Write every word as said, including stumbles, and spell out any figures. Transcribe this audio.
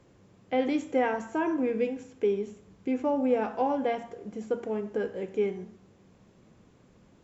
at least there are some breathing space before we are all left disappointed again